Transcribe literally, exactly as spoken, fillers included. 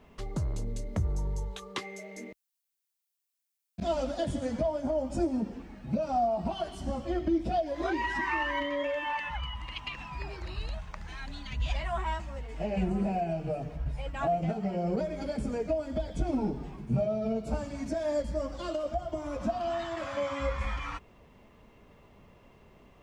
Of excellent going home to the Hearts from M B K Elite. They don't have one. And we have uh, another rating of excellent going back to the Tiny Jags from Alabama. Jags.